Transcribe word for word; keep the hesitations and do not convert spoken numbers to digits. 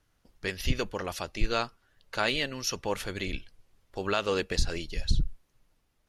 vencido por la fatiga, caí en un sopor febril, poblado de pesadillas.